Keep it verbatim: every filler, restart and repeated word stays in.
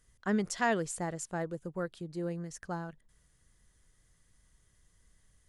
I'm entirely satisfied with the work you're doing, Miss Cloud.